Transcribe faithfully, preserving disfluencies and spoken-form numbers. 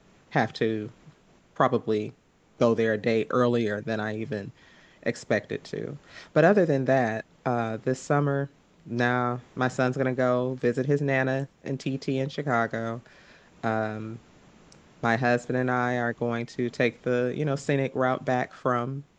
have to probably go there a day earlier than I even expected to. But other than that, uh, this summer, now my son's gonna go visit his nana and T T in Chicago. Um, my husband and I are going to take the, you know, scenic route back from